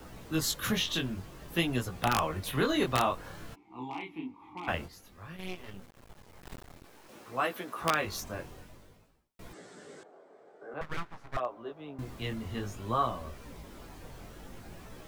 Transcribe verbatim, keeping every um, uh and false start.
this Christian thing is about. It's really about a life in Christ, right? And life in Christ, that, that is about living in His love.